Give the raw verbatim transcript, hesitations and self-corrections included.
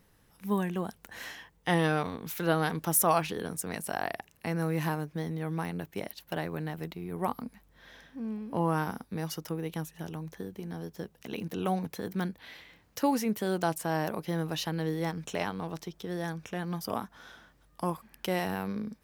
vår låt. Uh, för den har en passage i den som är så här: I know you haven't made your mind up yet, but I will never do you wrong. Mm. Och uh, med oss så tog det ganska så här lång tid innan vi typ, eller inte lång tid, men tog sin tid att så här, okej, okay, men vad känner vi egentligen och vad tycker vi egentligen och så. Och um,